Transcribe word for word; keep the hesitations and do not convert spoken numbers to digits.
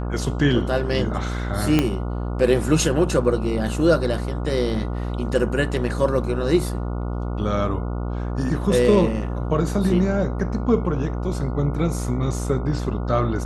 Es sutil. Totalmente. Ajá. Sí, pero influye mucho porque ayuda a que la gente interprete mejor lo que uno dice. Claro. Y justo eh, por esa línea, sí. ¿Qué tipo de proyectos encuentras más disfrutables?